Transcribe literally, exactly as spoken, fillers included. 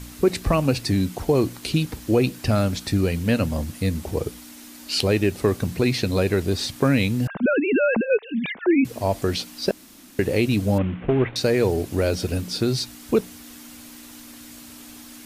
which promised to, quote, keep wait times to a minimum, end quote. Slated for completion later this spring, offers seven hundred eighty-one for sale residences with